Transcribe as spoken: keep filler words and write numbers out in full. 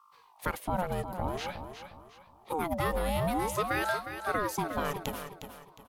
фарфоровая кожа, иногда двойными насыпала розовых фартов.